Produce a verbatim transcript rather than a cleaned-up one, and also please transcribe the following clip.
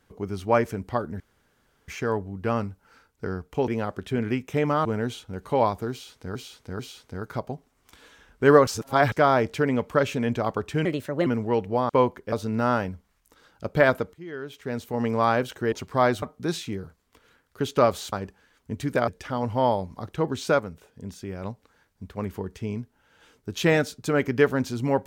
with his wife and partner, Cheryl Boudin. Their pulling opportunity came out winners. They're co-authors. There's, there's, they're a couple. They wrote "The Guy Turning Oppression into Opportunity for Women Worldwide," spoke in two thousand nine. "A Path Appears, Transforming Lives," creates a surprise this year. Christoph died in two thousand Town Hall, October seventh in Seattle in twenty fourteen. "The Chance to Make a Difference is More